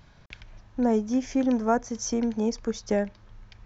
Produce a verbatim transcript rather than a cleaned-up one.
найди фильм двадцать семь дней спустя